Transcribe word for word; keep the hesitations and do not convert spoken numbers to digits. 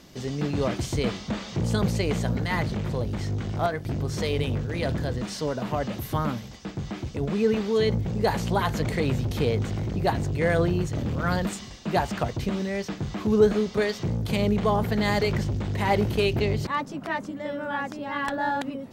is in New York City. Some say it's a magic place. Other people say it ain't real cause it's sorta hard to find. In Wheelywood, you got lots of crazy kids. You got girlies and runts. You got cartooners, hula hoopers, candy bar fanatics, patty cakers. Achi, Kachi, Liberace, I love you.